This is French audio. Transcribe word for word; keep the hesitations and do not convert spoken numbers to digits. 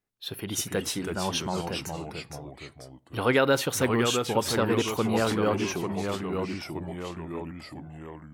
se félicita-t-il d'un hochement de tête. Il regarda sur sa gauche pour observer les premières lueurs du jour.